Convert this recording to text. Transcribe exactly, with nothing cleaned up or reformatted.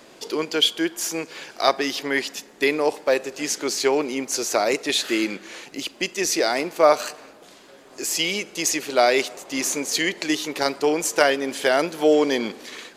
unterstützen, aber ich möchte dennoch bei der Diskussion ihm zur Seite stehen. Ich bitte Sie einfach, Sie, die Sie vielleicht diesen südlichen Kantonsteilen entfernt wohnen,